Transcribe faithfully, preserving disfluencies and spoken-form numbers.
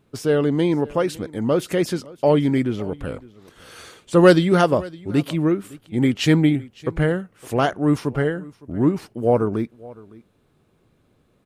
necessarily mean replacement. In most cases, all you need is a repair. So whether you have a leaky roof, you need chimney repair, flat roof repair, roof water leak,